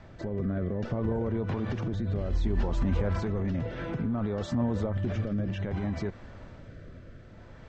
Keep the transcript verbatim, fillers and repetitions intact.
Slobodna Evropa govori o političkoj situaciji u Bosni i Hercegovini. Ima li osnovu zaključka američke agencije?